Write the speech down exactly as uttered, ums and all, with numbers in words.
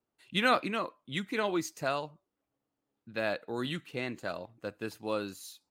You know, you know, you can always tell that, or you can tell that this was